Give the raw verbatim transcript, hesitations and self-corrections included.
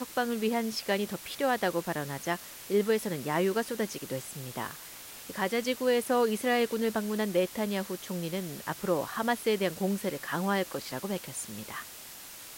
석방을 위한 시간이 더 필요하다고 발언하자 일부에서는 야유가 쏟아지기도 했습니다. 가자 지구에서 이스라엘군을 방문한 네타냐후 총리는 앞으로 하마스에 대한 공세를 강화할 것이라고 밝혔습니다.